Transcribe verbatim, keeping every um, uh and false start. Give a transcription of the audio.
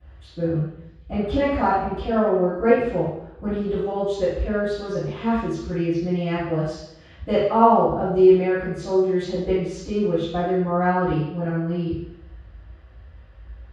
spoon, and Kennicott and Carol were grateful when he divulged that Paris wasn't half as pretty as Minneapolis, that all of the American soldiers had been distinguished by their morality when on leave.